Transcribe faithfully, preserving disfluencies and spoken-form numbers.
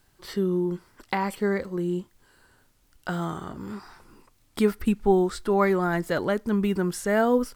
to accurately um, give people storylines that let them be themselves,